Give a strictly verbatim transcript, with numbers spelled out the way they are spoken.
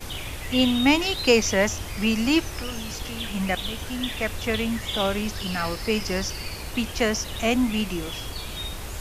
In many cases, we live through history in the making, capturing stories in our pages, pictures, and videos.